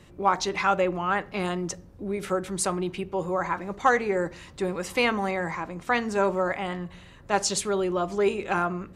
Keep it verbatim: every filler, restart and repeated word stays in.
watch it how they want, and we've heard from so many people who are having a party or doing it with family or having friends over, and that's just really lovely. Um,